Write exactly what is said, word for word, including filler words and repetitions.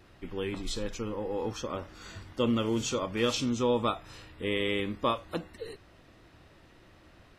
Blaze, et cetera, all, all sort of done their own sort of versions of it. Um, but I,